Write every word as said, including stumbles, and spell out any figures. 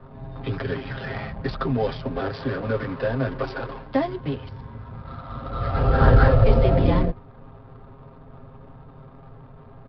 Increíble. Es como asomarse a una ventana al pasado. Tal vez. Estoy mirando.